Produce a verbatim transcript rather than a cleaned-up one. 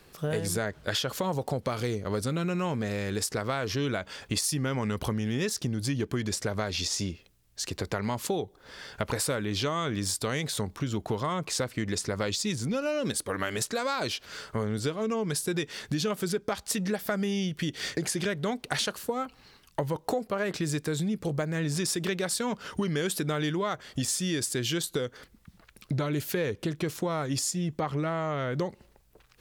Frère. Exact. À chaque fois, on va comparer. On va dire non, non, non, mais l'esclavage, eux, là, ici même, on a un premier ministre qui nous dit qu'il n'y a pas eu d'esclavage ici. Ce qui est totalement faux. Après ça, les gens, les historiens qui sont plus au courant, qui savent qu'il y a eu de l'esclavage ici, ils disent non, non, non, mais c'est pas le même esclavage. On va nous dire oh non, mais c'était des, des gens qui faisaient partie de la famille, puis X Y. Donc, à chaque fois, on va comparer avec les États-Unis pour banaliser. Ségrégation, oui, mais eux, c'était dans les lois. Ici, c'était juste dans les faits. Quelquefois, ici, par là. Donc,